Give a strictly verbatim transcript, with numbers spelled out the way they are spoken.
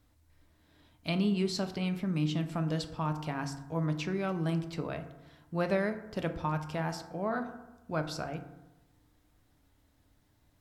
Any use of the information from this podcast or material linked to it, whether to the podcast or website,